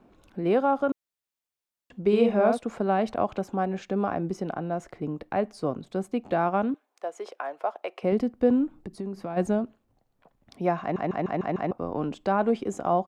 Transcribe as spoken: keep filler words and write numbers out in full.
Lehrerin. B, hörst du vielleicht auch, dass meine Stimme ein bisschen anders klingt als sonst. Das liegt daran, dass ich einfach erkältet bin, beziehungsweise ja, ein, ein, ein, ein, ein, und dadurch ist auch